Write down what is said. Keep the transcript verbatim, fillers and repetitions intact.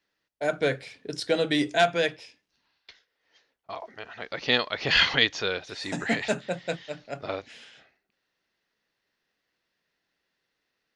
Epic. It's gonna be epic. Oh man, I, I can't I can't wait to to see Bray. Uh,